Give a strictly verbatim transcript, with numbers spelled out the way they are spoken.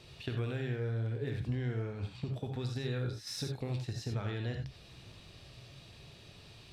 Pierre Bonneuil euh, est venu euh, nous proposer euh, ce conte et ces marionnettes.